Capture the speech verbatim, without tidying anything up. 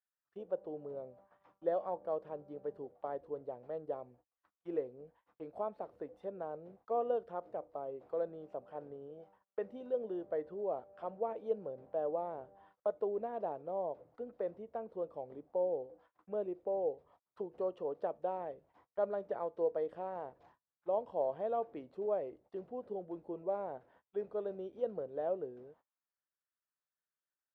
ที่ประตูเมืองแล้วเอาเกาทันยิงไปถูกปลายทวนอย่างแม่นยำอีเหลงเห็นความศักดิ์สิทธิ์เช่นนั้นก็เลิกทัพกลับไปกรณีสำคัญนี้เป็นที่เรื่องลือไปทั่วคำว่าเอี้ยนเหมินแปลว่าประตูหน้าด่านนอกซึ่งเป็นที่ตั้งทวนของลิปโป้เมื่อลิปโป้ถูกโจโฉจับได้กำลังจะเอาตัวไปฆ่าร้องขอให้เล่าปี่ช่วยจึงพูดทวงบุญคุณว่าลืมกรณีเอี้ยนเหมินแล้วหรือ